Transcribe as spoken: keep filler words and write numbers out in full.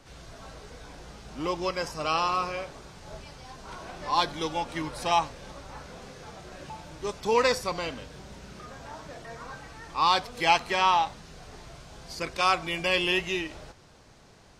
लोगों ने सराहा है। आज लोगों की उत्साह जो थोड़े समय में आज क्या क्या सरकार निर्णय लेगी